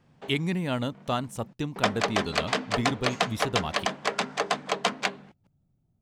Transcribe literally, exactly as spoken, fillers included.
എങ്ങനെയാണ് താൻ സത്യം കണ്ടെത്തിയതെന്ന് ബീർബൽ വിശദമാക്കി